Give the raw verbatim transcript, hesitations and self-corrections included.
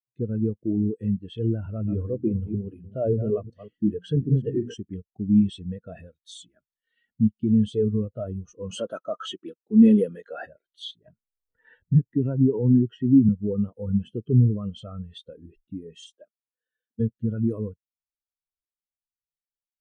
Radio kuuluu entisellä Radio Robin Hoodin taajuudella yhdeksänkymmentäyksi pilkku viisi megahertsiä. Mikkelin seudulla taajuus on sata kaksi pilkku neljä megahertsiä. Mökkiradio on yksi viime vuonna ohjelmistotoimiluvan saaneista yhtiöistä. Mökkiradio aloitti